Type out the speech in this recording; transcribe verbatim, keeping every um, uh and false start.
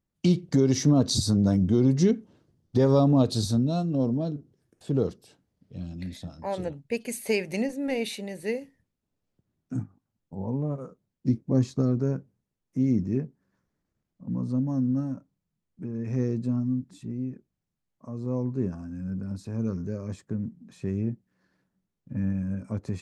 İlk görüşme açısından görücü, devamı açısından normal flört. Yani insan şey. Anladım. Peki sevdiniz mi eşinizi? Valla ilk başlarda iyiydi ama zamanla e, heyecanın şeyi azaldı yani. Nedense herhalde aşkın şeyi e, ateşi